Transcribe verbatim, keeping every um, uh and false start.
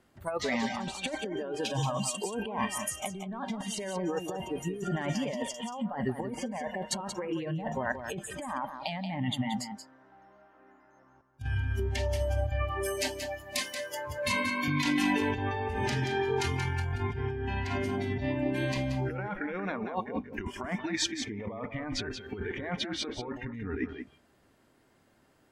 program are strictly those of the host or guests and do not necessarily reflect the views and ideas held by the Voice America Talk Radio Network, its staff, and management. Good afternoon and welcome to Frankly Speaking About Cancer with the Cancer Support Community.